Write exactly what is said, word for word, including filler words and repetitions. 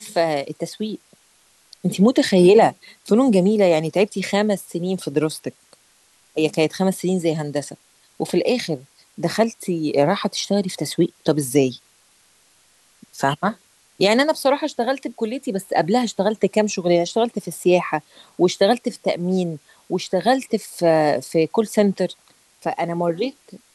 التسويق. انت متخيله فنون جميله يعني تعبتي خمس سنين في دراستك، هي كانت خمس سنين زي هندسه، وفي الاخر دخلتي راحه تشتغلي في تسويق؟ طب ازاي؟ فاهمه؟ يعني انا بصراحه اشتغلت بكليتي، بس قبلها اشتغلت كام شغلانه، اشتغلت في السياحه واشتغلت في تامين واشتغلت في في كول سنتر. فانا مريت